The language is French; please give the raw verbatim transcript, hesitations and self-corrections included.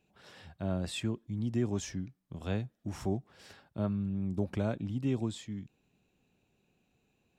euh, sur une idée reçue, vrai ou faux. Euh, donc là, l'idée reçue